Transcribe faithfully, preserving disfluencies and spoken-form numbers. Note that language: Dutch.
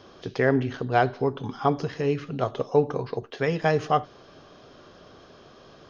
De term die gebruikt wordt om aan te geven dat de auto's op twee rijvakken